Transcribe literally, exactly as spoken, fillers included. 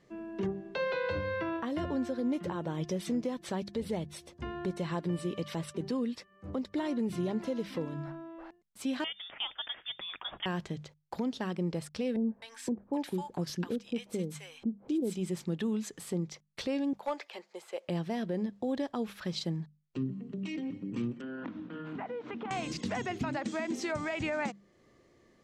Alle unsere Mitarbeiter sind derzeit besetzt. Bitte haben Sie etwas Geduld und bleiben Sie am Telefon. Sie haben gestartet. Grundlagen des Clearings und Fokus auf die E C C. Die Ziele dieses Moduls sind Clearing-Grundkenntnisse erwerben oder auffrischen. Salut, c'est Kate, je m'appelle Fanta Prem sur Radio X.